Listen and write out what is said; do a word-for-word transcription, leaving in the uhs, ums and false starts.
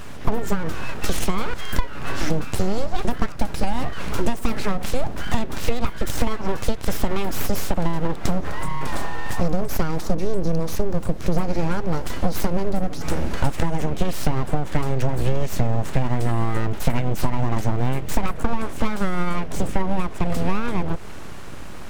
Usam t-shirt, routille de porte-clés, de sergentis, et puis la petite fleur routille qui se met aussi sur le manteau. Et donc ça introduit une dimension beaucoup plus agréable au sommet de l'hôpital. Offrir des gentils, c'est un peu offrir une joie de vie, c'est offrir une, un petit rayon de soleil dans la journée. C'est la première fleur euh, qui fleurit après l'hiver.